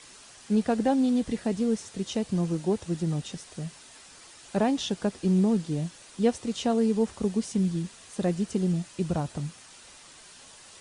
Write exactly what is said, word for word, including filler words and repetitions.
Никогда мне не приходилось встречать Новый год в одиночестве. Раньше, как и многие, я встречала его в кругу семьи, с родителями и братом.